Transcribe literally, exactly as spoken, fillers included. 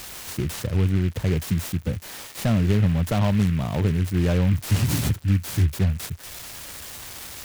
写起来，或是开个记事本。像有些什么账号密码，我可能就是要用记事本去记这样子。